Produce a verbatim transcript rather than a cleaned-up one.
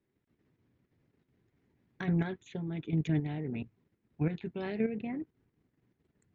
I'm not so much into anatomy. Where's the bladder again?